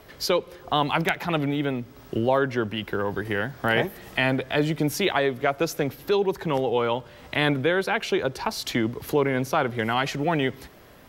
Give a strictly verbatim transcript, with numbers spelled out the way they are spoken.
So um, I've got kind of an even larger beaker over here, right? Okay. And as you can see, I've got this thing filled with canola oil, and there's actually a test tube floating inside of here. Now, I should warn you,